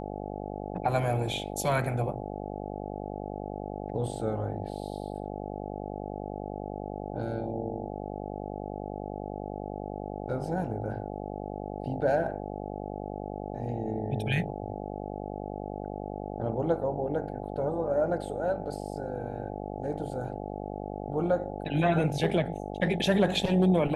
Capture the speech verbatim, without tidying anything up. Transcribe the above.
علامة يا باشا، سؤالك انت بقى. بص يا ريس. آه، ده سهل ده. في بقى. بتقول ايه؟ آه، انا بقول لك اهو، بقول لك كنت عايز اسالك سؤال بس آه، لقيته سهل. بقول لك لا ده انت شكلك شكلك شكلك شايل مني ولا